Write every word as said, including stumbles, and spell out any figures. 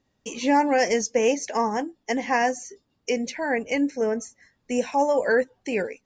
The genre is based on, and has in turn influenced, the Hollow Earth theory.